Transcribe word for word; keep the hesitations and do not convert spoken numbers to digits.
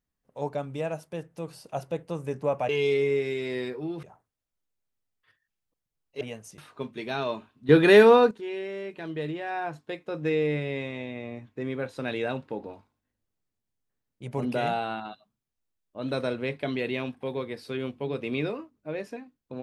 o cambiar aspectos, aspectos de tu Eh, uf, apariencia. complicado. Yo creo que cambiaría aspectos de, de mi personalidad un poco. ¿Y por qué? Onda, onda tal vez cambiaría un poco que soy un poco tímido a veces.